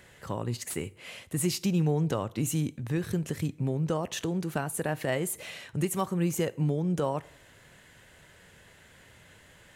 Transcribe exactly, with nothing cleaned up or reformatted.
musikalisch gesehen. Das ist deine Mundart, unsere wöchentliche Mundartstunde auf S R F eins. Und jetzt machen wir unsere Mundart